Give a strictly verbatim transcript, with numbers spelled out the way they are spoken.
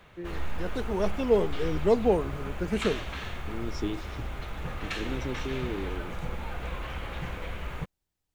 Eh, ¿Ya te jugaste lo, el Bloodborne, el PlayStation? Ah, sí. Apenas hace